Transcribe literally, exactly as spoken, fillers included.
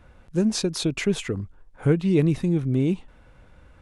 Then said Sir Tristram, Heard ye anything of me?